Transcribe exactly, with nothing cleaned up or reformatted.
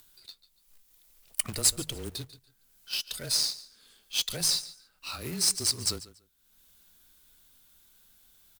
Und das bedeutet Stress. Stress heißt, dass unser